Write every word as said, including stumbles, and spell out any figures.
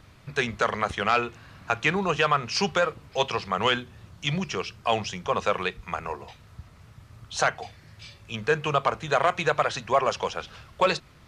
internacional a quien unos llaman Super, otros Manuel y muchos, aún sin conocerle, Manolo. Saco. Intento una partida rápida para situar las cosas. ¿Cuál es